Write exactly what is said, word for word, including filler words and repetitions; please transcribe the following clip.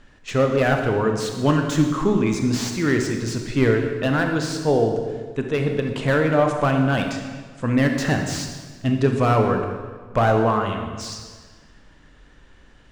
Shortly afterwards, one or two coolies mysteriously disappeared, and I was told that they had been carried off by night from their tents and devoured by lions.